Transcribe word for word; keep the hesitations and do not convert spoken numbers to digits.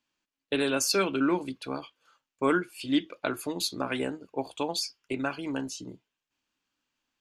Elle est la sœur de Laure Victoire, Paul, Philippe, Alphonse, Marianne, Hortense et Marie Mancini.